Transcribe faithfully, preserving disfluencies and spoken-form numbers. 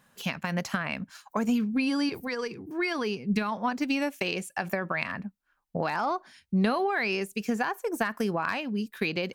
can't find the time, or they really, really, really don't want to be the face of their brand. Well, no worries, because that's exactly why we created